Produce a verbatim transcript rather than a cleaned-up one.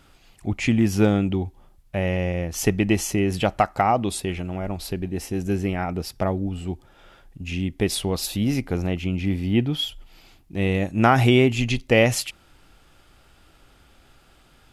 utilizando é, C B D Cs de atacado, ou seja, não eram C B D Cs desenhadas para uso de pessoas físicas, né, de indivíduos, é, na rede de teste